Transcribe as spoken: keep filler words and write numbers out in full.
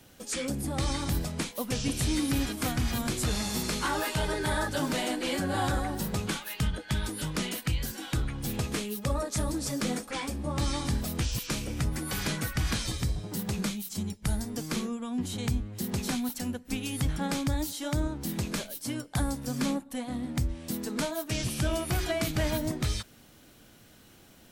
Oh baby, treat me one more time. Are we gonna not do many love?给我重生的快活。你见你笨得不容易，将我讲得鼻子好难受。Cut you out the motel, the love is over, baby.